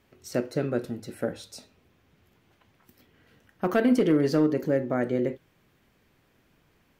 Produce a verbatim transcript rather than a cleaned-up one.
September twenty-first. According to the result declared by the elect